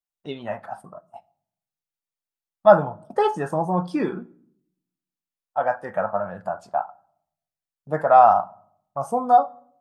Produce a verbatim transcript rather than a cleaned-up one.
ってみないか、そうだね。まあでも、期待値でそもそもきゅう上がってるから、パラメータ値が。だから、まあそんな